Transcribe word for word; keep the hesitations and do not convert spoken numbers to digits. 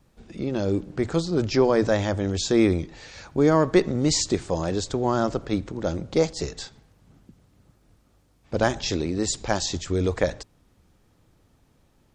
You know, because of the joy they have in receiving it, we are a bit mystified as to why other people don't get it. But actually, this passage we'll look at